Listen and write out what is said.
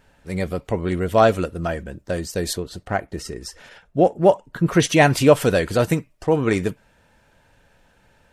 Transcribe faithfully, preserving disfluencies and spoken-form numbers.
of a probably revival at the moment, those those sorts of practices. What what can Christianity offer, though? Because I think probably the